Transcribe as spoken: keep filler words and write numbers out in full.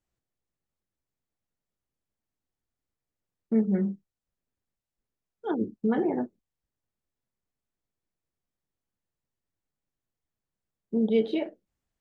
Uhum. Ah, maneiro. Um dia a dia.